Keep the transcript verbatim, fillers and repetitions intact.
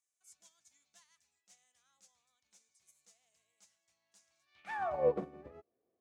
want you back, and I want you to stay.